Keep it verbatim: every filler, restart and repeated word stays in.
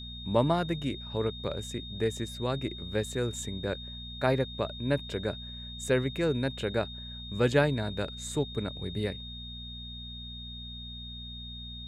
ꯃꯃꯥꯗꯒꯤ ꯍꯧꯔꯛꯄ ꯑꯁꯤ ꯗꯦꯁꯤꯁ꯭ꯋꯥꯒꯤ ꯚꯦꯁꯦꯜꯁꯤꯡꯗ ꯀꯥꯏꯔꯛꯄ ꯅꯠꯇ꯭ꯔꯒ ꯁꯔꯚꯤꯀꯦꯜ ꯅꯠꯇ꯭ꯔꯒ ꯚꯥꯖꯥꯏꯅꯥꯗ ꯁꯣꯛꯄꯅ ꯑꯣꯏꯕ ꯌꯥꯏ꯫